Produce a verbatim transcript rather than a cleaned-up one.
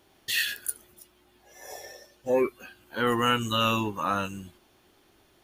Everyone loves and